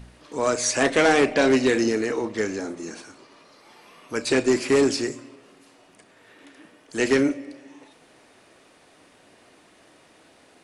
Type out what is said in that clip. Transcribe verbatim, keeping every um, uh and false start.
और सैकड़ा इट्टां भी जड़ियां ने वो गिर जांदियां सन। बच्चों की खेल सी, लेकिन